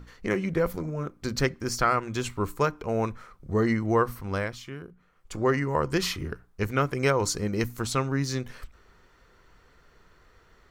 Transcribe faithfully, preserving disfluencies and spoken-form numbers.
you know, you definitely want to take this time and just reflect on where you were from last year to where you are this year, if nothing else. And if for some reason